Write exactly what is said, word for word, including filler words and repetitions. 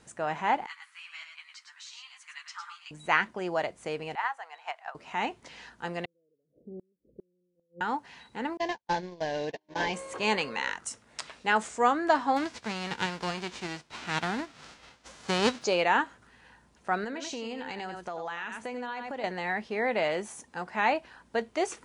Let's go ahead and save it into the machine. It's going to tell me exactly what it's saving it as. I'm going to hit OK. I'm going to go to the now, and I'm going to unload my scanning mat. Now from the home screen, I'm going to choose Pattern, Save Data. From the machine, I know it's the last thing that I put in there. Here it is, okay? But this